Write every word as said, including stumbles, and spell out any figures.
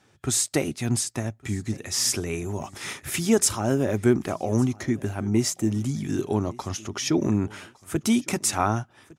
på stadions, der er bygget af slaver. fireogtredive af hvem, der oven i købet har mistet livet under konstruktionen, fordi Qatar